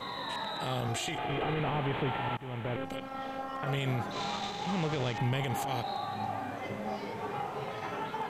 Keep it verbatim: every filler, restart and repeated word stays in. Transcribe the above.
Um, she, I mean, obviously could be doing better, but, I mean, even look at, like, Megan Fox.